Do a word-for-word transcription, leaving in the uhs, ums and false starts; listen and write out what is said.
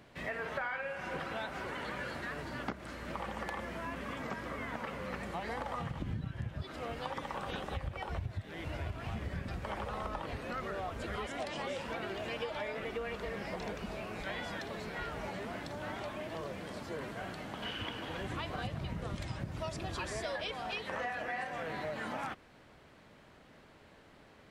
And the starters? Are you going to do anything? I might do cross country, so if, if